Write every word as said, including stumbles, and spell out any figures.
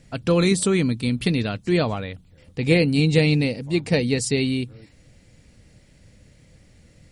အတော်လေးစိုးရိမ်မကင်းဖြစ်နေတာတွေ့ရပါတယ်။တကယ်ငြိမ်းချမ်းရေးနဲ့အပြစ်ခတ်ရက်စဲရေး